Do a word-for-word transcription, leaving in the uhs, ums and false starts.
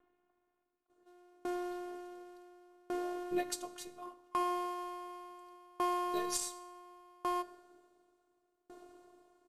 Next octave up. Let's